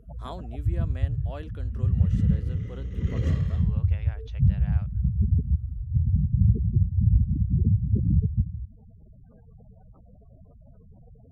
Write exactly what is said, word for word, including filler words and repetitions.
हांव Nivea men oil control moisturiser परत दिवपाक शकता? Ooh, okay, I gotta check that out.